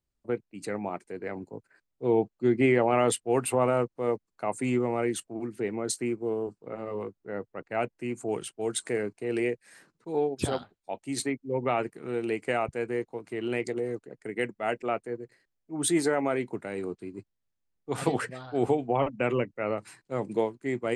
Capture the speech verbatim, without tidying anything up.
पे टीचर मारते थे हमको, तो क्योंकि हमारा स्पोर्ट्स वाला प- काफ़ी हमारी स्कूल फेमस थी, वो अ, अ, प्रख्यात थी स्पोर्ट्स के, के लिए। तो अच्छा। सब हॉकी स्टिक लोग आ, लेके आते थे को- खेलने के लिए, क्रिकेट बैट लाते थे, तो उसी से हमारी कुटाई होती थी। तो अरे वाह! वो बहुत डर लगता था हमको कि भाई